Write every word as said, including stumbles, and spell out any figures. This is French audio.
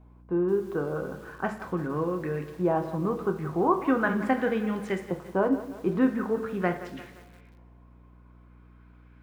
euh, astrologue, euh, qui a son autre bureau. Puis on a une salle de réunion de seize personnes et deux bureaux privatifs.